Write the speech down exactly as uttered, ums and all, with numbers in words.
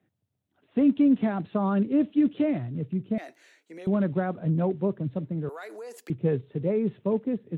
thinking caps on if you can. If you can, you may want to grab a notebook and something to write with, because today's focus is